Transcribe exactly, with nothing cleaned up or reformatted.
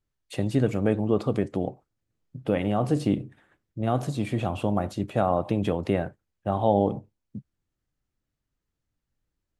前期的准备工作特别多。对，你要自己，你要自己去想说买机票、订酒店，然后